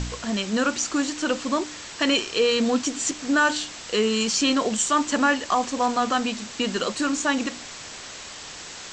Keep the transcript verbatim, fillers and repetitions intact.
hani nöropsikoloji tarafının hani e, multidisipliner e, şeyini oluşturan temel alt alanlardan bir, biridir. Atıyorum sen gidip